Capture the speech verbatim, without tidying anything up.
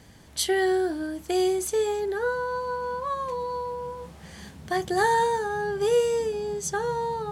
Truth is in all, but love is all.